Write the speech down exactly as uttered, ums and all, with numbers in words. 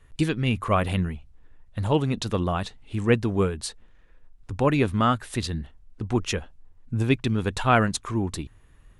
"Give it me," cried Henry, and holding it to the light, he read the words, "The body of Mark Fitton, the butcher, the victim of a tyrant's cruelty.